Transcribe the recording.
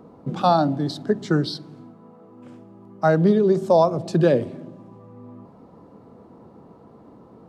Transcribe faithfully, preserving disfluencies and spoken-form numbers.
Upon these pictures, I immediately thought of today.